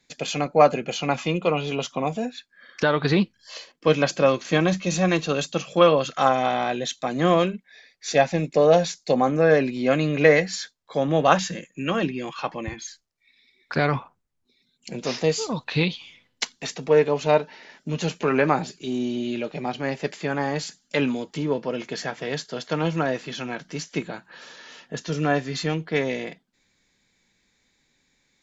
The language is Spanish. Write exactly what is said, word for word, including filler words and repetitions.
Persona cuatro y Persona cinco, no sé si los conoces. Claro que sí. Pues las traducciones que se han hecho de estos juegos al español se hacen todas tomando el guión inglés como base, no el guión japonés. Claro. Entonces, Ok. esto puede causar muchos problemas y lo que más me decepciona es el motivo por el que se hace esto. Esto no es una decisión artística, esto es una decisión que